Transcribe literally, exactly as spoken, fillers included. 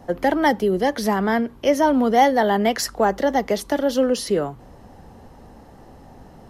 L'alternatiu d'examen és el model de l'annex quatre d'aquesta resolució.